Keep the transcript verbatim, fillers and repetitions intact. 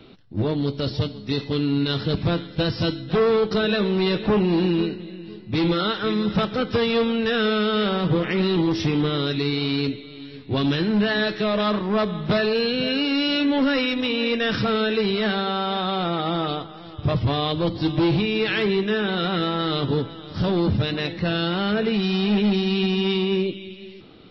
ومتصدق خفت تصدق لم يكن بما أنفقت يمناه علم شمالي ومن ذاكر الرب المهيمين خاليا ففاضت به عيناه خوف نكالي.